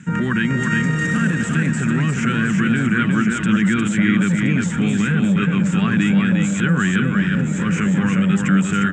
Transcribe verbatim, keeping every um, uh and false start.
Reporting, the United States and Russia have renewed efforts to negotiate a peaceful end to the fighting in Syria. Russian Foreign Minister